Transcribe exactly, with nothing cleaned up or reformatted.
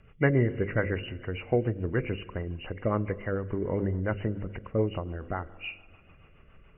Many of the treasure-seekers holding the richest claims had gone to Caribou owning nothing but the clothes on their backs.